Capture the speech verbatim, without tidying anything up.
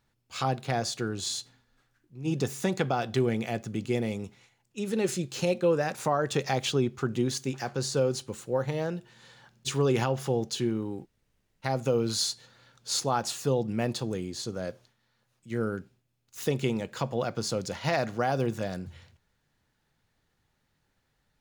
podcasters need to think about doing at the beginning, even if you can't go that far to actually produce the episodes beforehand. It's really helpful to have those slots filled mentally so that you're thinking a couple episodes ahead rather than